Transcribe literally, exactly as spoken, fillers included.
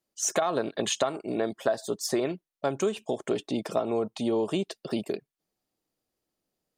Skalen entstanden im Pleistozän beim Durchbruch durch die Granodiorit-Riegel.